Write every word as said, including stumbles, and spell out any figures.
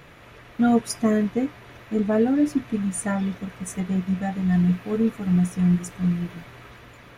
No obstante, el valor es utilizable porque se deriva de la mejor información disponible.